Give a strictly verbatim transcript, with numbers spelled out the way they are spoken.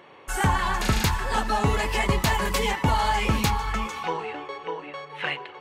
La paura che ti perdi e poi buio, buio, freddo.